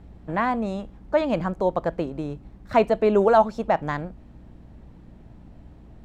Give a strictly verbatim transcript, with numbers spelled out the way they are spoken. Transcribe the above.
หน้านี้ก็ยังเห็นทำตัวปกติดีใครจะไปรู้เราเขาคิดแบบนั้น